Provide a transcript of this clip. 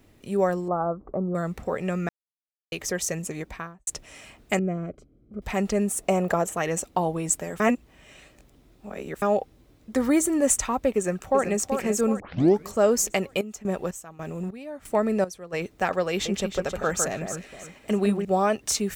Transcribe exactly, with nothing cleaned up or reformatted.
you are loved and you are important no matter the mistakes or sins of your past, and that repentance and God's light is always there. And boy, you're now, the reason this topic is important is, important, is because important. when we're close and intimate with someone, when we are forming those rela- that relationship, relationship with a person, with person and we, we want to